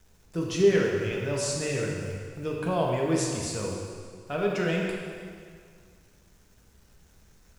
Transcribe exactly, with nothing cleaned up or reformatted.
They'll jeer at me and they'll sneer at me, and they'll call me a whiskey soul. Have a drink?